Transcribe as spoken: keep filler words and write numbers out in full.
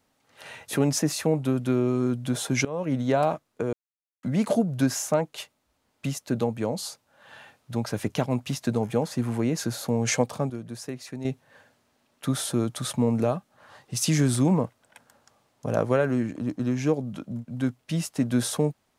Sur une session de, de, de ce genre, il y a euh, huit groupes de cinq pistes d'ambiance. Donc ça fait quarante pistes d'ambiance. Et vous voyez, ce sont, je suis en train de, de sélectionner tout ce, tout ce monde-là. Et si je zoome, voilà, voilà le, le, le genre de, de pistes et de sons